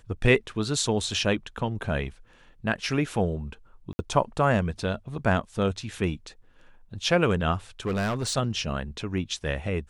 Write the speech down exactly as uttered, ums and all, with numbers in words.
The pit was a saucer-shaped concave, naturally formed, with a top diameter of about thirty feet, and shallow enough to allow the sunshine to reach their heads.